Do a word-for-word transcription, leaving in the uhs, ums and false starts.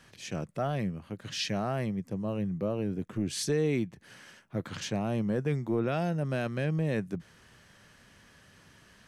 שעתיים, אחר כך שעה עם איתמר ענברי, The Crusade, אחר כך שעה עם עדן גולן המהממת,